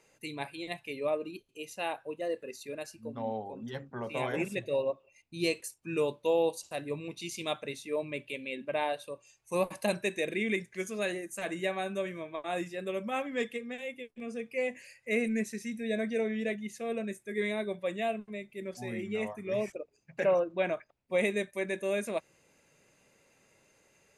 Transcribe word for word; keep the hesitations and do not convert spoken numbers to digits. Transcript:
te imaginas que yo abrí esa olla de presión así como no, con, y explotó sin abrirle eso. todo y explotó, salió muchísima presión, me quemé el brazo, fue bastante terrible, incluso salí, salí llamando a mi mamá diciéndole, mami, me quemé, que no sé qué, eh, necesito, ya no quiero vivir aquí solo, necesito que vengan a acompañarme, que no sé, Uy, y no, esto y lo otro, pero bueno, pues después de todo eso